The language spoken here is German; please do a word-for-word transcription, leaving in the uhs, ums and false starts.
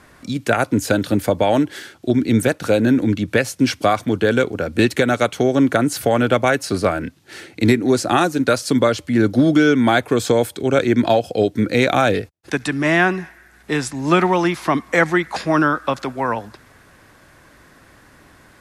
I-Datenzentren verbauen, um im Wettrennen um die besten Sprachmodelle oder Bildgeneratoren ganz vorne dabei zu sein. In den U S A sind das zum Beispiel Google, Microsoft oder eben auch OpenAI. The demand is literally from every corner of the world.